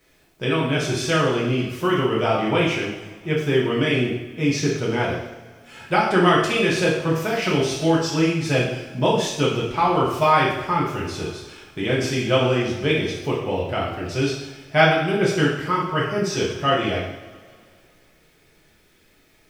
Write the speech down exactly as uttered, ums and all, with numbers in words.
They don't necessarily need further evaluation if they remain asymptomatic. Doctor Martinez said professional sports leagues and most of the Power Five conferences, the N C double A's biggest football conferences, have administered comprehensive cardiac